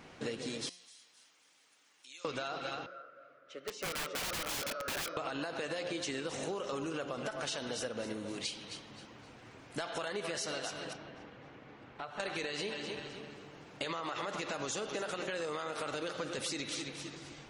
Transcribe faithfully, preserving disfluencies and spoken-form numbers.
دکی یو دا چې د شاو الله پیدا کی چې د خور او لور په دقه شان نظر باندې وګوري دا قرآنی فیصله ده اثر کې راځي امام احمد کتاب الزهد کې نقل کړی دی امام قرطبي خپل تفسیر کې